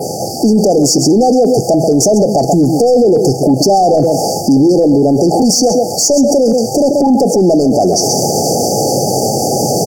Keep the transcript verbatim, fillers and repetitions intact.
interdisciplinaria que están pensando a partir de todo lo que escucharon y vieron durante el juicio. Son tres, tres puntos fundamentales.